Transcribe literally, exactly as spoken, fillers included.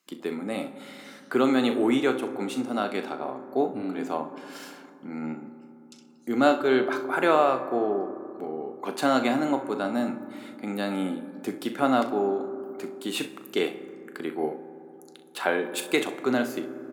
때문에 그런 면이 오히려 조금 신선하게 다가왔고 음. 그래서 음, 음악을 막 화려하고 뭐 거창하게 하는 것보다는 굉장히 듣기 편하고 듣기 쉽게 그리고 잘 쉽게 접근할 수